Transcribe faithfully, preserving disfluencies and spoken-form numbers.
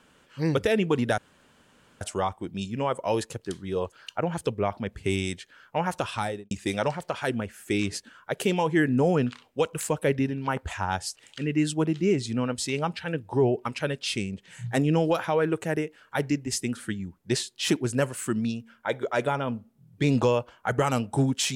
Mm. But to anybody that that's rock with me, you know, I've always kept it real. I don't have to block my page. I don't have to hide anything. I don't have to hide my face. I came out here knowing what the fuck I did in my past, and it is what it is. You know what I'm saying? I'm trying to grow. I'm trying to change. And you know what? How I look at it, I did these things for you. This shit was never for me. I, I got on Bingo. I brought on Gucci.